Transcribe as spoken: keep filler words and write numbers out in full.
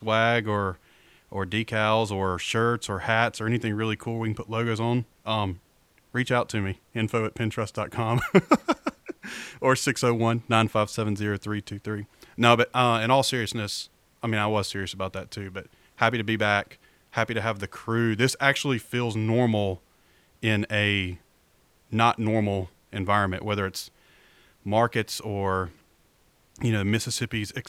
swag or or decals or shirts or hats or anything really cool we can put logos on, um, reach out to me, info at pintrust dot com or six oh one, nine five seven, oh three two three. No, but uh, in all seriousness, I mean, I was serious about that too, but happy to be back. Happy to have the crew. This actually feels normal in a not normal environment, whether it's markets or, you know, Mississippi's